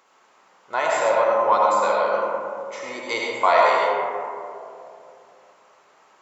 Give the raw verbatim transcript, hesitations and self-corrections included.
nine seven one seven three eight five eight.